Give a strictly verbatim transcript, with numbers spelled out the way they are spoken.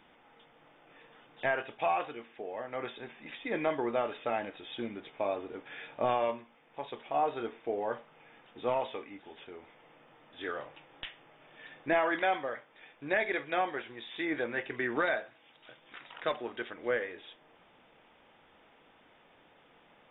and it's a positive four. Notice if you see a number without a sign, it's assumed it's positive. Um, plus a positive four is also equal to zero. Now remember, negative numbers, when you see them, they can be read a couple of different ways.